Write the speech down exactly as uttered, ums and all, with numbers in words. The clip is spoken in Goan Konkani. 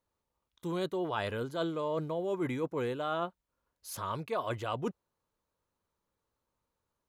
तुवें तो व्हायरल जाल्लो नवो व्हिडियो पळयला? सामकें अजापूच